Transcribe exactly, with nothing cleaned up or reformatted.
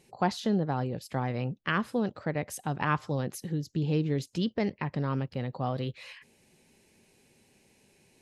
question the value of striving, affluent critics of affluence whose behaviors deepen economic inequality,